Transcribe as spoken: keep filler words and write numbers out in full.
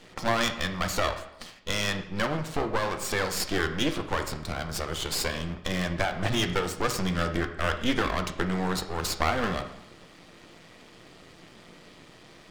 client and myself. And knowing full well that sales scared me for quite some time, as I was just saying, and that many of those listening are, the, are either entrepreneurs or aspiring